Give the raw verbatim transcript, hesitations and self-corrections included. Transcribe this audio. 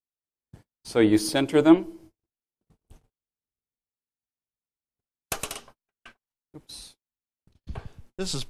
So you center them. Oops. This is